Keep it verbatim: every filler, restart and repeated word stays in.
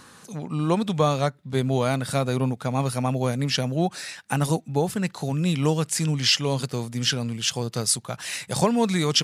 לא מדובר רק במרואיין אחד, היו לנו כמה וכמה מרואיינים שאמרו, אנחנו באופן עקרוני לא רצינו לשלוח את העובדים שלנו לשחוט התעסוקה. יכול מאוד להיות